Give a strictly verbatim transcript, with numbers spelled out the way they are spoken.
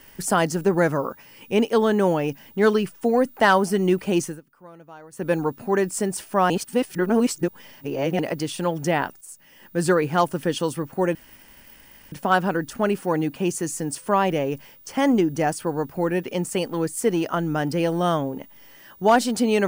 sides of the river. In Illinois, nearly four thousand new cases of coronavirus have been reported since Friday, and additional deaths. Missouri health officials reported five hundred twenty-four new cases since Friday. ten new deaths were reported in Saint Louis City on Monday alone. Washington University